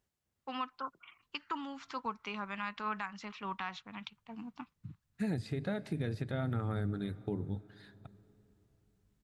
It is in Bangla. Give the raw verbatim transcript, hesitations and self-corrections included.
কোমর তো একটু মুভ তো করতেই হবে, নয়তো ডান্সের ফ্লোটা আসবে না ঠিকঠাক মতো। হ্যাঁ, সেটা ঠিক আছে, সেটা না হয় মানে করব।